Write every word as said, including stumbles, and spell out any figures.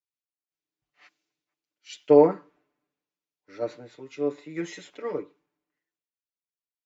Что ужасное случилось с ее сестрой?